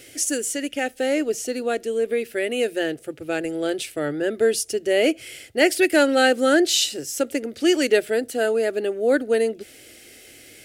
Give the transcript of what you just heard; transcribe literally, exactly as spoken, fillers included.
Thanks to the City Cafe with citywide delivery for any event for providing lunch for our members today. Next week on Live Lunch, something completely different. Uh, we have an award-winning